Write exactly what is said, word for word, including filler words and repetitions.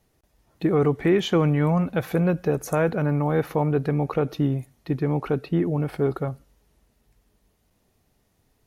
Die Europäische Union erfindet derzeit eine neue Form der Demokratie, die Demokratie ohne Völker.